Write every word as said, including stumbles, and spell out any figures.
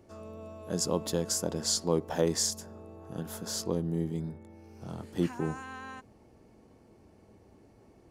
as objects that are slow paced and for slow moving uh, people.